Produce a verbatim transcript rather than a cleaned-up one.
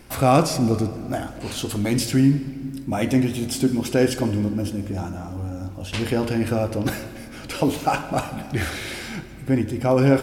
gaat, omdat het, nou ja, het wordt een soort van mainstream. Maar ik denk dat je het stuk nog steeds kan doen, dat mensen denken, ja nou, uh, als je er geld heen gaat, dan, dan laat maar. Ik weet niet, ik hou heel erg